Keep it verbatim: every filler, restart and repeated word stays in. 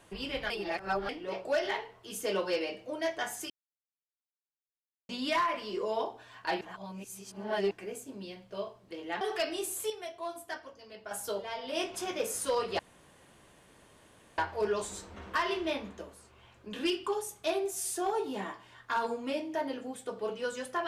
Miren ahí la caguama, lo cuelan y se lo beben. Una tacita diario ayuda al crecimiento de la... Algo que a mí sí me consta porque me pasó. La leche de soya o los alimentos ricos en soya aumentan el gusto. Por Dios, yo estaba